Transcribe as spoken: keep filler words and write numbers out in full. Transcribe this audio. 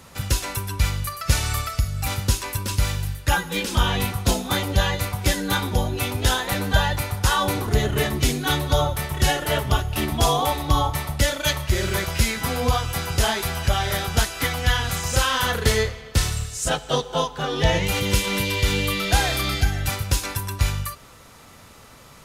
Satu